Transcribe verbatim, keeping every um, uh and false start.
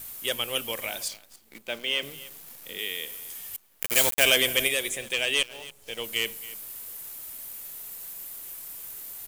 y a Manuel Borrás. Y también eh, tendríamos que dar la bienvenida a Vicente Gallego, pero que